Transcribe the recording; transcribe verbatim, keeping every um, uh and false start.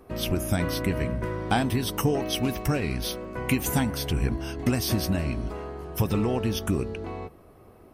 with thanksgiving, and his courts with praise. Give thanks to him, bless his name, for the Lord is good.